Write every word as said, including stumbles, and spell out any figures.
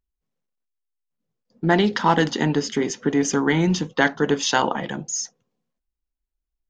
Many cottage industries produce a range of decorative shell items.